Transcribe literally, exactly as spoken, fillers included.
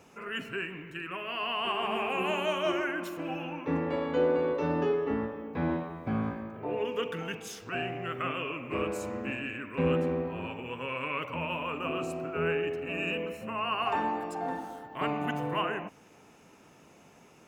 Everything delightful, all the glittering helmets mirrored our colors played in fact, and with rhyme